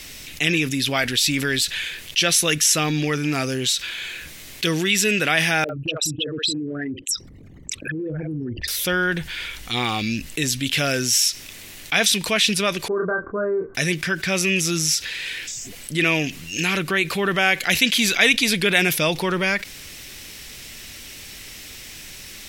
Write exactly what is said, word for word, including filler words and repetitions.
any of these wide receivers, just like some more than others. The reason that I have Justin Jefferson ranked third um, is because I have some questions about the quarterback play. I think Kirk Cousins is, you know, not a great quarterback. I think he's I think he's a good N F L quarterback.